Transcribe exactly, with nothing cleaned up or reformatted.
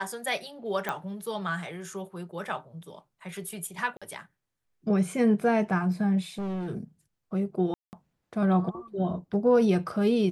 打算在英国找工作吗？还是说回国找工作，还是去其他国家？我现在打算是回国找找工作，不过也可以